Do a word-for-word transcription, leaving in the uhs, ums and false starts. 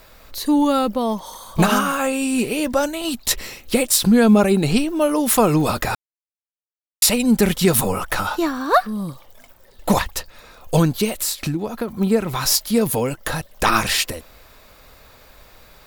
zumachen. Nein, eben nicht. Jetzt müssen wir in den Himmel schauen. Seht ihr die Wolken? Ja. Oh. Gut. Und jetzt schauen wir, was die Wolken darstellen.